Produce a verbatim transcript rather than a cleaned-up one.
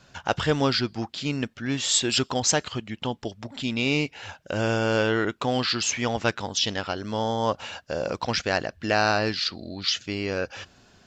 Après, moi, je bouquine plus, je consacre du temps pour bouquiner euh, quand je suis en vacances, généralement, euh, quand je vais à la plage ou je vais euh,